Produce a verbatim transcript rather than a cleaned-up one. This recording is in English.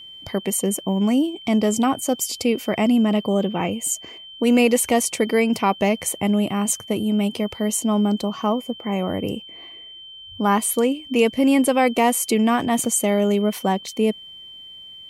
purposes only and does not substitute for any medical advice. We may discuss triggering topics, and we ask that you make your personal mental health a priority. Lastly, the opinions of our guests do not necessarily reflect the